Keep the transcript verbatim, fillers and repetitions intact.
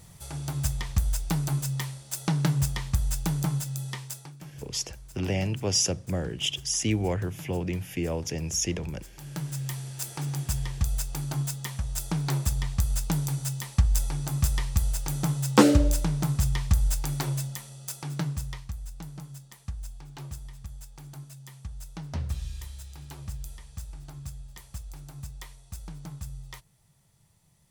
The land was submerged, seawater flowed in fields and settlements.